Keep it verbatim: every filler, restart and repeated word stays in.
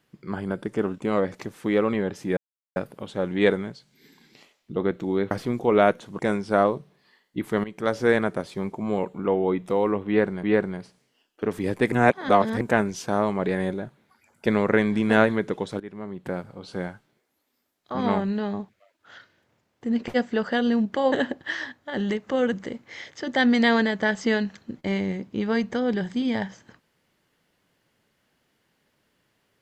Imagínate que la última vez que fui a la universidad, o sea, el viernes, lo que tuve fue casi un colapso, porque cansado, y fue a mi clase de natación como lo voy todos los viernes, viernes. Pero fíjate que nada, estaba tan cansado, Marianela, que no rendí nada y me tocó salirme a mitad. O sea, Oh, no. no. Tenés que aflojarle un poco al deporte. Yo también hago natación eh, y voy todos los días.